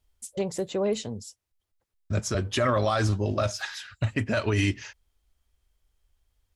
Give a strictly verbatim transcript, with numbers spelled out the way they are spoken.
situations. That's a generalizable lesson, right? That we